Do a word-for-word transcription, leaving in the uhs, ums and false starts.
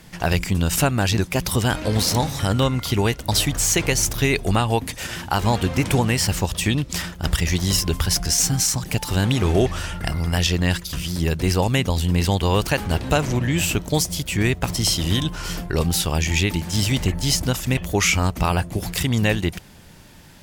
avec une femme âgée de quatre-vingt-onze ans, un homme qui l'aurait ensuite séquestré au Maroc avant de détourner sa fortune. Un préjudice de presque cinq cent quatre-vingt mille euros. Un nonagénaire qui vit désormais dans une maison de retraite n'a pas voulu se constituer partie civile. L'homme sera jugé les dix-huit et dix-neuf mai prochains par la cour criminelle des